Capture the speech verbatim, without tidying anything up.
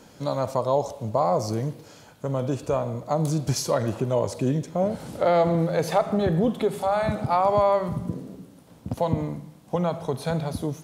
in einer verrauchten Bar singt. Wenn man dich dann ansieht, bist du eigentlich genau das Gegenteil. Ähm, es hat mir gut gefallen, aber von hundert Prozent hast du